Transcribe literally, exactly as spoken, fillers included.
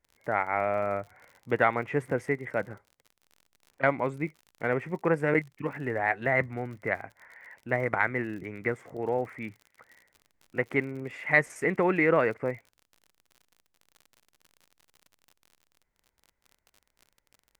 بتاع بتاع مانشستر سيتي خدها. فاهم قصدي؟ انا بشوف الكرة الذهبية دي تروح للاعب ممتع، لاعب عامل انجاز خرافي، لكن مش حاسس. انت قول لي ايه رأيك طيب؟